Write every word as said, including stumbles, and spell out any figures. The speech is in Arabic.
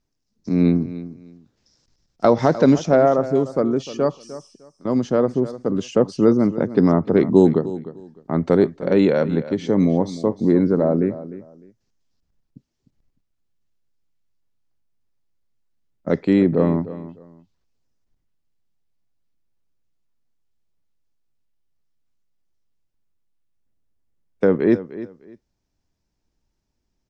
مم. او حتى مش هيعرف يوصل للشخص. لو مش هيعرف يوصل للشخص لازم نتأكد من عن طريق جوجل، عن طريق اي ابلكيشن موثق بينزل عليه. اكيد اه. طب ايه